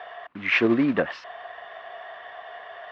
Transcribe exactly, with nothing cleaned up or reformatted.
You shall lead us.